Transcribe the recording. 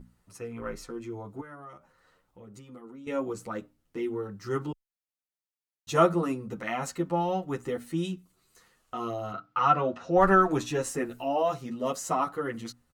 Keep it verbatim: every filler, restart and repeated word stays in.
saying it right, Sergio Aguero or Di Maria was like they were dribbling, juggling the basketball with their feet. Uh, Otto Porter was just in awe. He loved soccer and just